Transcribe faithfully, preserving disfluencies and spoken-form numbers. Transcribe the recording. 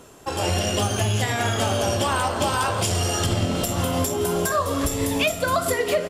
It's also